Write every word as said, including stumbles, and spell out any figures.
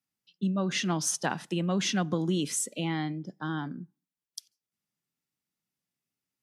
emotional stuff, the emotional beliefs and um,